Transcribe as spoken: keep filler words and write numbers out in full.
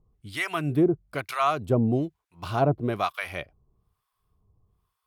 یہ مندر کٹرا، جموں، بھارت میں واقع ہے۔